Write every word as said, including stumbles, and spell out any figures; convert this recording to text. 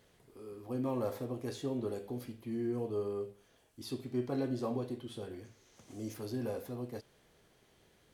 Euh, vraiment la fabrication de la confiture, de... il ne s'occupait pas de la mise en boîte et tout ça lui, mais il faisait la fabrication.